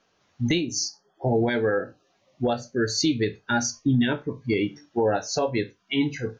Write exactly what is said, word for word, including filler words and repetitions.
This, however, was perceived as inappropriate for a Soviet enterprise.